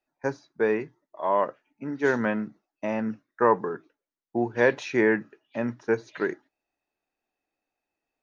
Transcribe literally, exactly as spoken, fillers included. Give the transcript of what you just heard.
Hesby or Ingerman and Robert, who had shared ancestry.